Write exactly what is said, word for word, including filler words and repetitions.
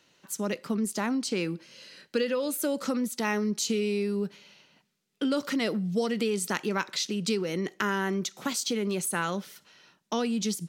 That's what it comes down to. But it also comes down to looking at what it is that you're actually doing and questioning yourself. Are you just